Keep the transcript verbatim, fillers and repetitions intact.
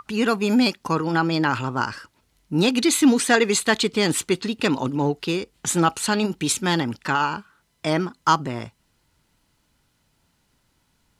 papírovými korunami na hlavách. Někdy si museli vystačit jen s pytlíkem od mouky s napsaným písmenem K, M a B.